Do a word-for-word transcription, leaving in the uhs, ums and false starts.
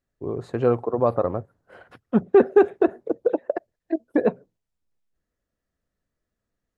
وسجل الكليوباترا مثلا.